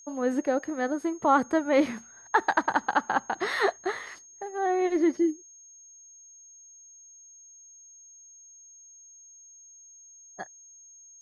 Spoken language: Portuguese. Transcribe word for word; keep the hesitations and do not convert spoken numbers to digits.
A música é o que menos importa mesmo. Ai, a gente.